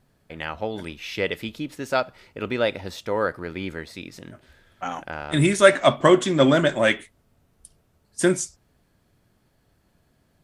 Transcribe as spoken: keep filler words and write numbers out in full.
now. Holy shit. If he keeps this up, it'll be like a historic reliever season. Wow. Um, and he's like approaching the limit. Like since